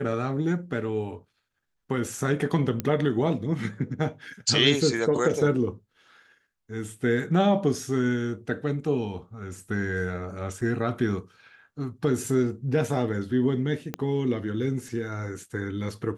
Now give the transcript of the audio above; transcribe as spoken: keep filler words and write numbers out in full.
agradable, pero pues hay que contemplarlo igual, ¿no? A Sí, sí, veces de toca acuerdo. hacerlo. Este, no, pues eh, te cuento este, a- así rápido. Eh, Pues eh, ya sabes, vivo en México, la violencia, este, las